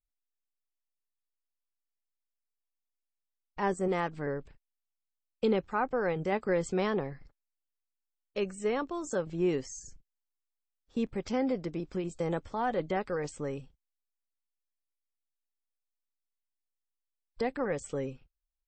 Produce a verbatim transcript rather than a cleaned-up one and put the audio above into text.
as an adverb, in a proper and decorous manner. Examples of use: he pretended to be pleased and applauded decorously. Decorously.